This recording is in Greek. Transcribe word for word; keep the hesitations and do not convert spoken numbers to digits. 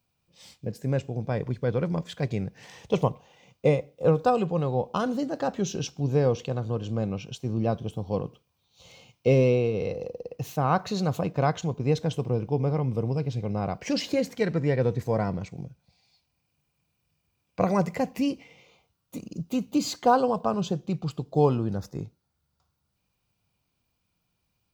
Με τις τιμές που, που έχει πάει το ρεύμα, φυσικά και είναι. Τέλος πάντων. Ε, ρωτάω λοιπόν εγώ, αν δεν ήταν κάποιος σπουδαίος και αναγνωρισμένος στη δουλειά του και στον χώρο του, ε, θα άξιζε να φάει κράξιμο επειδή έσκασε το προεδρικό μέγαρο με βερμούδα και σαγιονάρα? Ποιος σχέστηκε, ρε παιδιά, για το τι φοράμε, ας πούμε? Πραγματικά τι, τι, τι, τι σκάλωμα πάνω σε τύπους του κόλλου είναι αυτή?